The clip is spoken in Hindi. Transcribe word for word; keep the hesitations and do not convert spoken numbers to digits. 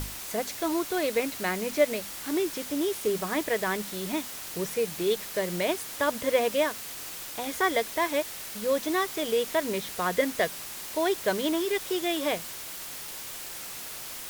सच कहूँ तो इवेंट मैनेजर ने हमें जितनी सेवाएं प्रदान की हैं, उसे देखकर मैं स्तब्ध रह गया। ऐसा लगता है योजना से लेकर निष्पादन तक कोई कमी नहीं रखी गई है।